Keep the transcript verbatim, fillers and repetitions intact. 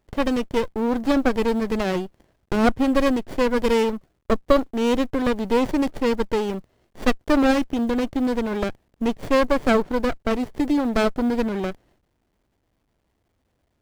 ഘടനയ്ക്ക് ഊർജം പകരുന്നതിനായി ആഭ്യന്തര നിക്ഷേപകരെയും ഒപ്പം നേരിട്ടുള്ള വിദേശ നിക്ഷേപത്തെയും ശക്തമായി പിന്തുണയ്ക്കുന്നതിനുള്ള നിക്ഷേപ സൗഹൃദ പരിസ്ഥിതി ഉണ്ടാക്കുന്നതിനുള്ള